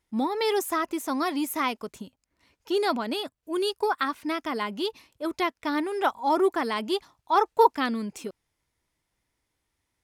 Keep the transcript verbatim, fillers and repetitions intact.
म मेरो साथीसँग रिसाएको थिएँ किनभने उनीको आफ्नाका लागि एउटा कानुन र अरूका लागि अर्को कानुन थियो।